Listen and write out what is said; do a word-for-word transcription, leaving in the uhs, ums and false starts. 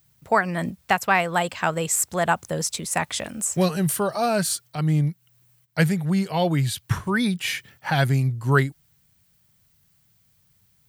important, and that's why I like how they split up those two sections. Well, and for us, I mean, I think we always preach having great